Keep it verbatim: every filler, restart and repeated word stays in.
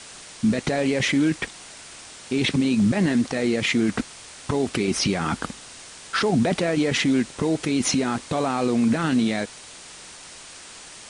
beteljesült, és még be nem teljesült proféciák. Sok beteljesült proféciát találunk Dániel